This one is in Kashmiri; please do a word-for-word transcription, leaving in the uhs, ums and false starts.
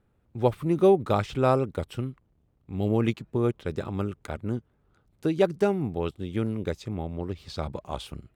وۅپھنہٕ گَو گاشہٕ لال گژھُن موموٗلٕکۍ پٲٹھۍ ردعمل کرنہٕ تہٕ یکدم بوزنہٕ یُن گژھِ موموٗلہٕ حِسابہٕ آسُن۔